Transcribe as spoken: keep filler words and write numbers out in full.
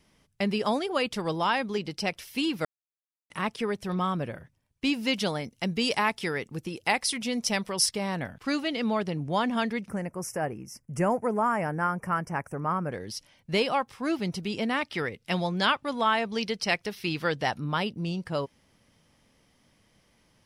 And the only way to reliably detect fever is an accurate thermometer. Be vigilant and be accurate with the Exergen Temporal Scanner, proven in more than one hundred clinical studies. Don't rely on non-contact thermometers. They are proven to be inaccurate and will not reliably detect a fever that might mean COVID.